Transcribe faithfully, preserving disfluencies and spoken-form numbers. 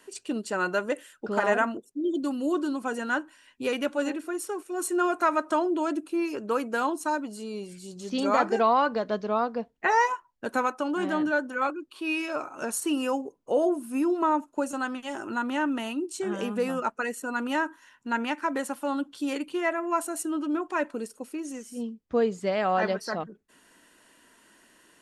Acho que não tinha nada a ver. O cara era Claro. surdo, mudo, não fazia nada. E aí depois ele foi só falou assim: não, eu tava tão doido que, doidão, sabe, de, de, de Sim, da droga. droga, da droga. Eu tava tão doidão É. da droga que, assim, eu ouvi uma coisa na minha, na minha mente e Aham. veio, apareceu na minha, na minha cabeça falando que ele que era o assassino do meu pai, por isso que eu fiz isso. Sim. Pois é, Aí olha você, só.